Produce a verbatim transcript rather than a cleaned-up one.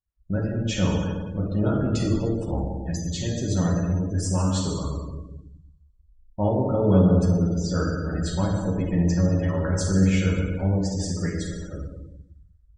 Let him choke, but do not be too hopeful, as the chances are that he will dislodge the bone. All will go well until the dessert, when his wife will begin telling how Aghasverus always disagrees with her.